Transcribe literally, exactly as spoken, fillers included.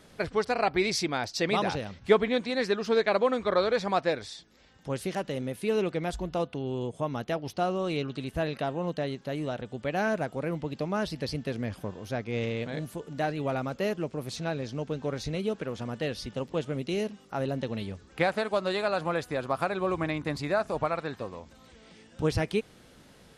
Respuestas rapidísimas. Chemita, ¿qué opinión tienes del uso de carbono en corredores amateurs? Pues fíjate, me fío de lo que me has contado tú, Juanma. Te ha gustado y el utilizar el carbono te, te ayuda a recuperar, a correr un poquito más y te sientes mejor. O sea que ¿Eh? un, da igual amateur, los profesionales no pueden correr sin ello, pero los amateurs, si te lo puedes permitir, adelante con ello. ¿Qué hacer cuando llegan las molestias? ¿Bajar el volumen e intensidad o parar del todo? Pues aquí